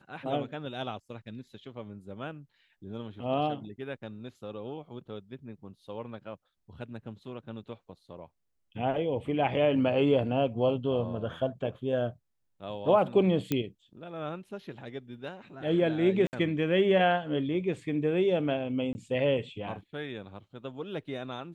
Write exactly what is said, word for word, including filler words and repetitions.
احلى اه. مكان القلعه الصراحه، كان نفسي اشوفها من زمان، لان انا ما شفتهاش اه. قبل كده، كان نفسي اروح، وانت وديتني كنت صورنا كام وخدنا كام صوره كانوا تحفه الصراحه. ايوه، وفي الاحياء المائيه هناك برضه لما اه. دخلتك فيها. او اوعى اصلا. تكون نسيت. لا لا ما هنساش الحاجات دي، ده احلى هي اللي احلى يجي ايام. اسكندريه اللي يجي اسكندريه ما, ما ينساهاش يعني. حرفيا حرفيا. طب بقول لك ايه، انا عندي